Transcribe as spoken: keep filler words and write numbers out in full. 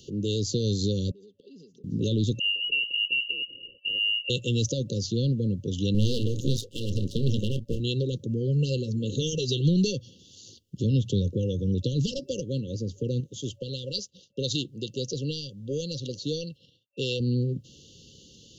de esos, uh, ya lo hizo. En esta ocasión, bueno, pues llenó de elogios a la selección mexicana, poniéndola como una de las mejores del mundo. Yo no estoy de acuerdo con Gustavo Alfaro, pero bueno, esas fueron sus palabras. Pero sí, de que esta es una buena selección, eh,